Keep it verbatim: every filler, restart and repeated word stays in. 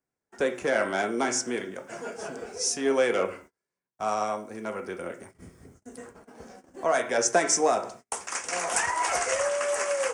Take care, man. Nice meeting you. See you later. Um, he never did it again. All right, guys. Thanks a lot.